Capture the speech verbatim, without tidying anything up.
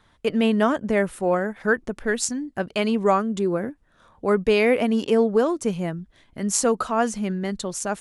It may not, therefore, hurt the person of any wrongdoer, or bear any ill will to him, and so cause him mental suffering.